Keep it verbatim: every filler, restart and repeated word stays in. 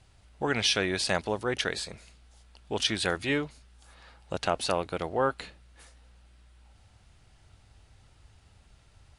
we're going to show you a sample of ray tracing. We'll choose our view, let Topsolid go to work,